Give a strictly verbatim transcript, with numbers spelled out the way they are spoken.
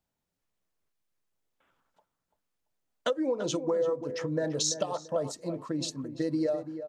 Everyone is aware of the tremendous stock price increase in NVIDIA.